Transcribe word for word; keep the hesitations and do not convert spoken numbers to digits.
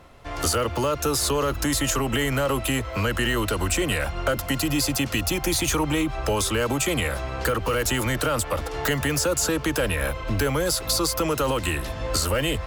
Зарплата сорок тысяч рублей на руки на период обучения от пятидесяти пяти тысяч рублей после обучения. Корпоративный транспорт, компенсация питания, ДМС со стоматологией. Звони